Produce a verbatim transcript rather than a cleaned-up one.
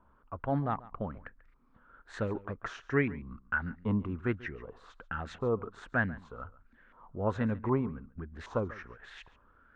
Upon that point, so extreme an individualist as Herbert Spencer was in agreement with the socialist,